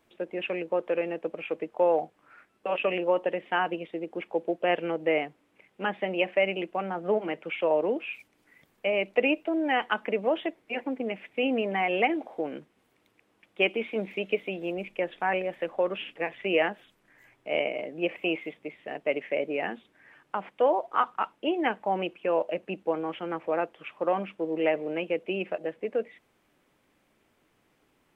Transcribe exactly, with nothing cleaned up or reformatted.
ότι όσο λιγότερο είναι το προσωπικό, τόσο λιγότερες άδειες ειδικού σκοπού παίρνονται. Μας ενδιαφέρει λοιπόν να δούμε τους όρους. Ε, τρίτον, ακριβώς επειδή έχουν την ευθύνη να ελέγχουν και τις συνθήκες υγιεινής και ασφάλειας σε χώρους εργασίας, ε, διευθύνσεις της ε, περιφέρειας, αυτό α, α, είναι ακόμη πιο επίπονο όσον αφορά τους χρόνους που δουλεύουν, γιατί φανταστείτε ότι